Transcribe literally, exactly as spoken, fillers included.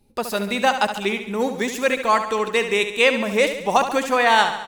ਪਸੰਦੀਦਾ ਅਥਲੀਟ ਨੂੰ ਵਿਸ਼ਵ ਰਿਕਾਰਡ ਤੋੜਦੇ ਦੇਖ ਕੇ ਮਹੇਸ਼ ਬਹੁਤ ਖੁਸ਼ ਹੋਇਆ।